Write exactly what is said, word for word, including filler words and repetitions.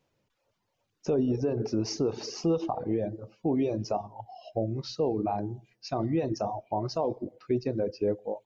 这一任职是司法院副院长洪寿兰向院长黄绍谷推荐的结果。